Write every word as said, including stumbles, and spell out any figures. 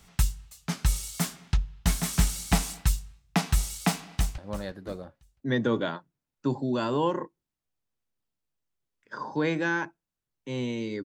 Bueno, ya te toca. Me toca. ¿Tu jugador juega eh,